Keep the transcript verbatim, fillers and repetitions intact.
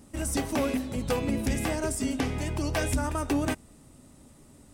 Se foi, então me fez ser assim, dentro dessa madura.